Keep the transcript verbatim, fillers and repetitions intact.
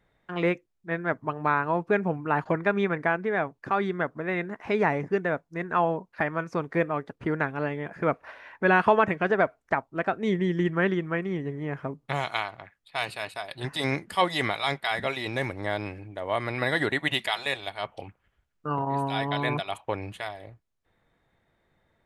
ร่างเล็กเน้นแบบบางๆเพราะเพื่อนผมหลายคนก็มีเหมือนกันที่แบบเข้ายิมแบบไม่ได้เน้นให้ใหญ่ขึ้นแต่แบบเน้นเอาไขมันส่วนเกินออกจากผิวหนังอะไรเงี้ยคือแบบเวลาเข้ามาถึงเขาจะแบบจับแล้วก็นี่นี่ลีนไหมลีนไหมนี่อย่างเงี้ยครับอ่าอ่าใช่ใช่ใช่จริงๆเข้ายิมอ่ะร่างกายก็ลีนได้เหมือนกันแต่ว่ามันมันก็อยู่ที่วิธีการเล่นแหละครับผมอ๋อ สไตล์การเล่นแต่ละคนใช่